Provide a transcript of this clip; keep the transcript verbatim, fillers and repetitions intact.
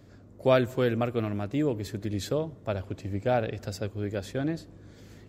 cuál fue el marco normativo que se utilizó para justificar estas adjudicaciones